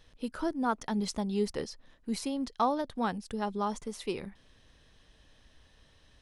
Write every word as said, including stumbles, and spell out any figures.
He could not understand Eustace, who seemed all at once to have lost his fear.